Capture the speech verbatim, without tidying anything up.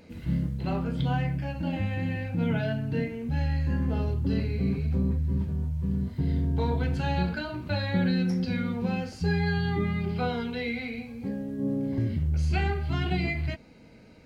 Love is like a never-ending melody, poets have compared it to a symphony. A symphony